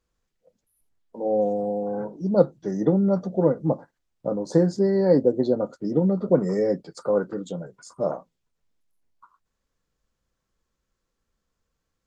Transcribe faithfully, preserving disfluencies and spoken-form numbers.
あのー今っていろんなところに、まあ、あの、生成 エーアイ だけじゃなくて、いろんなところに エーアイ って使われてるじゃないですか。